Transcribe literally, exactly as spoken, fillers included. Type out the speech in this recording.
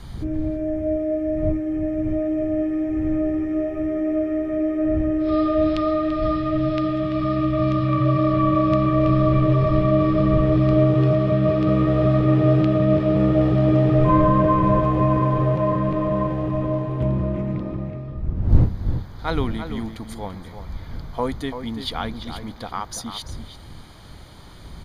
Hallo liebe YouTube-Freunde, heute bin ich eigentlich mit der Absicht